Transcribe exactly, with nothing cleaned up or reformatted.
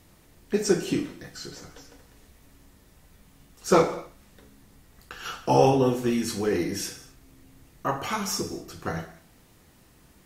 It's a cute exercise. So, all of these ways are possible to practice.